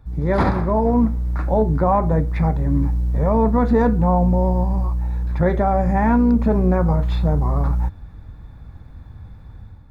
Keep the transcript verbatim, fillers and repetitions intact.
Here I'm going, oh God, they've shot him, the old was dead no more, straight our hand to never sever.